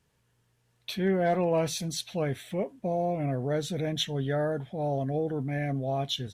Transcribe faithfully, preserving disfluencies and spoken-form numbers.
Two adolescents play football in a residential yard while an older man watches.